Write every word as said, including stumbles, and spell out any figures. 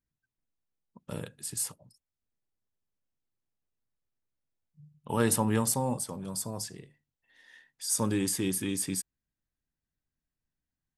Ouais, c'est ça. Ouais, c'est ambiançant, c'est ambiançant, c'est, ce sont des, c'est, c'est, c'est